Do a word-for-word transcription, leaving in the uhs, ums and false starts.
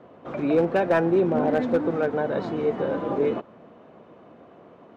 प्रियंका गांधी महाराष्ट्रातून लढणार अशी एक म्हणजे